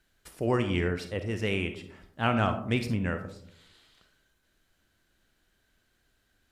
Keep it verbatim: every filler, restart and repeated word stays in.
four years at his age. I don't know. Makes me nervous.